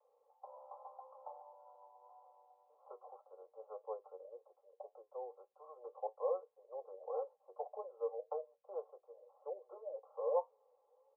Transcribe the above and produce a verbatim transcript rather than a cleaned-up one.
Il se trouve que le développement économique est une compétence de Toulouse Métropole et non des moindres. C'est pourquoi nous avons invité à cette émission Dominique Faure,